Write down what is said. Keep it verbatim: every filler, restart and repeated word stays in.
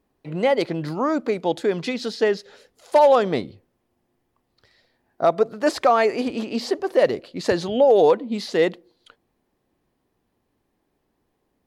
magnetic and drew people to him. Jesus says, follow me. Uh, but this guy, he, he's sympathetic. He says, Lord, he said,